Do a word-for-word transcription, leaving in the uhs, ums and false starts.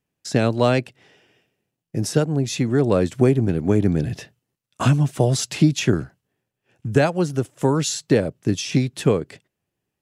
sound like? And suddenly she realized, wait a minute, wait a minute. I'm a false teacher. That was the first step that she took